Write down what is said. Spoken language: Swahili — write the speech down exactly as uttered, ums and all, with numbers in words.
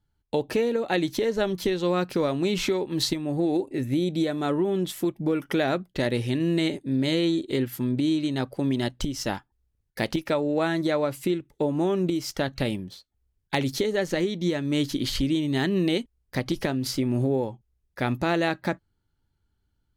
Okello alicheza mchezo wake wa mwisho msimu huu dhidi ya Maroons Football Club tarehe nne Mei elfu mbili na kumi na tisa katika uwanja wa Philip Omondi StarTimes. Alicheza zaidi ya mechi ishirini na nne katika msimu huo. Kampala Cap